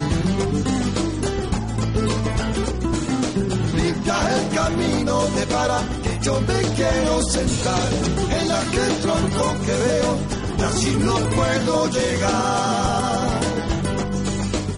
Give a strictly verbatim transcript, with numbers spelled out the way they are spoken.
El camino me para, que yo me quiero sentar en aquel tronco que veo, así no puedo llegar.